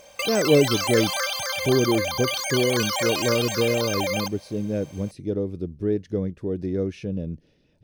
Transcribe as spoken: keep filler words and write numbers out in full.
That was a great Borders bookstore in Fort Lauderdale. I remember seeing that once you get over the bridge going toward the ocean, and